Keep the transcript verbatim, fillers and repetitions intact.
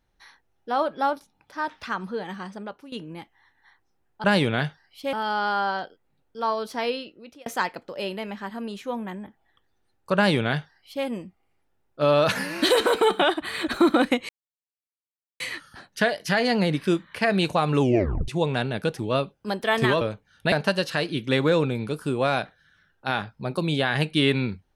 แล้วแล้วถ้าถามเผื่อนะคะสำหรับผู้หญิงเนี่ยได้อยู่นะเช่นเออเราใช้วิทยาศาสตร์กับตัวเองได้ไหมคะถ้ามีช่วงนั้นก็ได้อยู่นะเช่นเออ ใช้ใช้ยังไงดีคือแค่มีความรู้ช่วงนั้นน่ะก็ถือว่ามันตระหนักถือว่าในการถ้าจะใช้อีกเลเวลนึงก็คือว่าอ่ะมันก็มียาให้กิน